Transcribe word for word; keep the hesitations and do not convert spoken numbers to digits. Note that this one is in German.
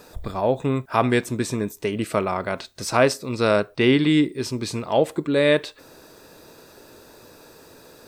brauchen, haben wir jetzt ein bisschen ins Daily verlagert. Das heißt, unser Daily ist ein bisschen aufgebläht.